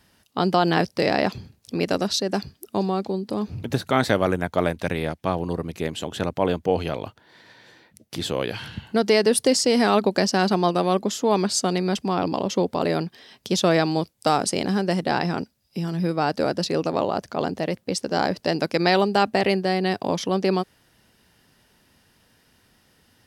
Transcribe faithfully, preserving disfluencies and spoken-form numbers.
antaa näyttöjä ja mitata sitä omaa kuntoa. Mites kansainvälinen kalenteri ja Paavo Nurmi Games, onko siellä paljon pohjalla kisoja? No tietysti siihen alkukesään samalla tavalla kuin Suomessa, niin myös maailmalla osuu paljon kisoja, mutta siinähän tehdään ihan, ihan hyvää työtä sillä tavalla, että kalenterit pistetään yhteen. Toki meillä on tämä perinteinen Oslon Timantti